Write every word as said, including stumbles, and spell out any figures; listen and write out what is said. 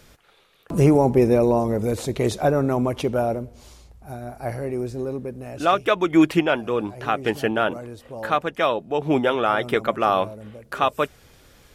He won't be there long if that's the case. I don't know much about him. Uh, I heard he was a little bit nasty. เราจะบ่อยู่ที่นั่นโดนถ้าเป็นเช่นนั้นข้าพเจ้าบ่ฮู้หยังหลายเกี่ยวกับเราข้าพ